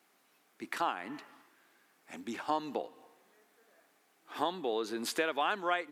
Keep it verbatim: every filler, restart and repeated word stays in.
Be kind and be humble. Humble is instead of I'm right